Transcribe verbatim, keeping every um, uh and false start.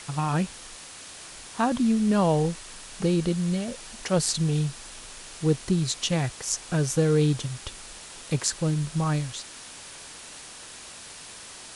I? How do you know they didn't trust me with these checks as their agent? Exclaimed Myers.